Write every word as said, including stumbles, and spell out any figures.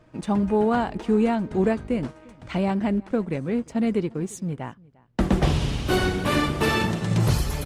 정보와 교양, 오락 등 다양한 프로그램을 전해드리고 있습니다.